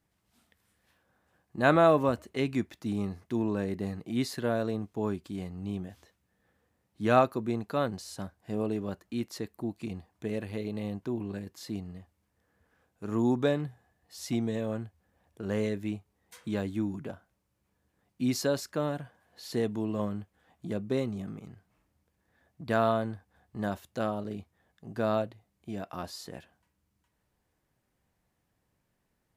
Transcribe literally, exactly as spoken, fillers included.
Nämä ovat Egyptiin tulleiden Israelin poikien nimet. Jaakobin kanssa he olivat itse kukin perheineen tulleet sinne. Ruben, Simeon, Leevi ja Juuda. Isaskar, Sebulon ja Benjamin. Dan, Naftali, Gad ja Asser.